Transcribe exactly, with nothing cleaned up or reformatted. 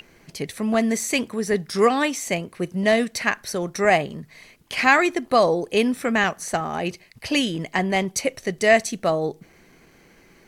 From when the sink was a dry sink with no taps or drain. Carry the bowl in from outside, clean, and then tip the dirty bowl.